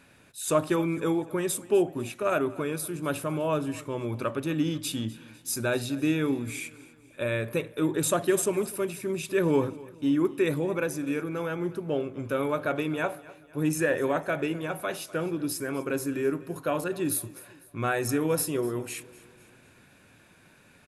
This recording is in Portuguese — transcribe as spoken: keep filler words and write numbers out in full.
Só que eu, eu conheço poucos. Claro, eu conheço os mais famosos, como Tropa de Elite, Cidade de Deus. É, tem- eu- eu- só que eu sou muito fã de filmes de terror. E o terror brasileiro não é muito bom. Então eu acabei me, af- pois é, eu acabei me afastando do cinema brasileiro por causa disso. Mas eu, assim, eu, eu